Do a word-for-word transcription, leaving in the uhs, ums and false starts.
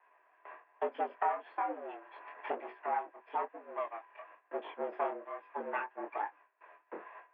which is also used to describe the type of liver which resembles the mountain goat.